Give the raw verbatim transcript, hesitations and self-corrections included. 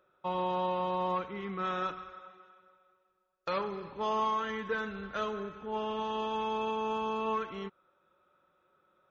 قائما أو قاعدا أو قائما